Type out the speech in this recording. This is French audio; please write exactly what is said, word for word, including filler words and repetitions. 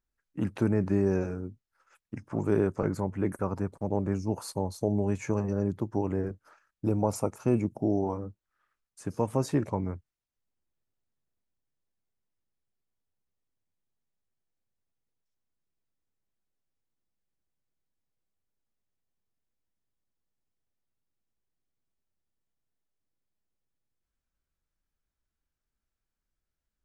Ils tenaient des, euh, ils pouvaient, par exemple, les garder pendant des jours sans, sans nourriture ni rien du tout pour les, les massacrer. Du coup, euh, c'est pas facile quand même.